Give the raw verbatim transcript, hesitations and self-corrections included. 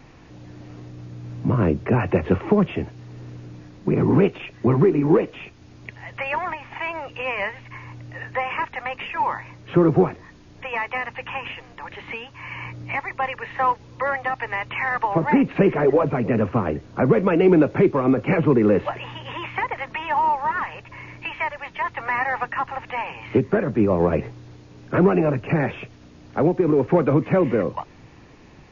My God, that's a fortune. We're rich. We're really rich. The only thing is, they have to make sure. Sure of what? The identification, don't you see? Everybody was so burned up in that terrible wreck. For Pete's sake, I was identified. I read my name in the paper on the casualty list. Well, he, he said it'd be all right. He said it was just a matter of a couple of days. It better be all right. I'm running out of cash. I won't be able to afford the hotel bill. Well,